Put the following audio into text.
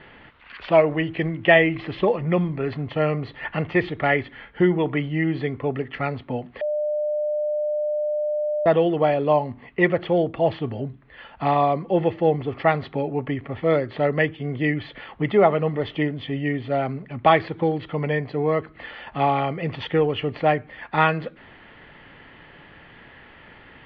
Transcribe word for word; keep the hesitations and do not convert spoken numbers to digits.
so we can gauge the sort of numbers in terms, anticipate who will be using public transport. That all the way along, if at all possible, um, other forms of transport would be preferred. So making use, we do have a number of students who use um, bicycles coming into work, um, into school I should say, and